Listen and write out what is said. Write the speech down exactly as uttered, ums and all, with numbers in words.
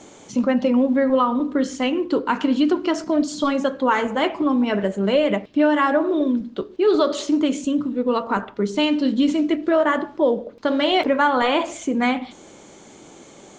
cinquenta e um vírgula um por cento acreditam que as condições atuais da economia brasileira pioraram muito. E os outros trinta e cinco vírgula quatro por cento dizem ter piorado pouco. Também prevalece, né,